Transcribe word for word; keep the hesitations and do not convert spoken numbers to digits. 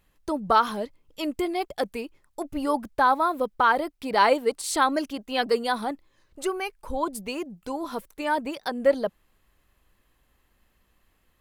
ਤੋਂ ਬਾਹਰ ਇੰਟਰਨੈੱਟ ਅਤੇ ਉਪਯੋਗਤਾਵਾਂ ਵਪਾਰਕ ਕਿਰਾਏ ਵਿੱਚ ਸ਼ਾਮਲ ਕੀਤੀਆਂ ਗਈਆਂ ਹਨ ਜੋ ਮੈਂ ਖੋਜ ਦੇ ਦੋ ਹਫ਼ਤਿਆਂ ਦੇ ਅੰਦਰ ਲੱਭੀਆਂ